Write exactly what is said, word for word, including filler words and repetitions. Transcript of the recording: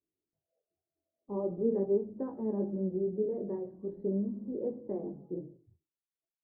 Oggi la vetta è raggiungibile da escursionisti esperti.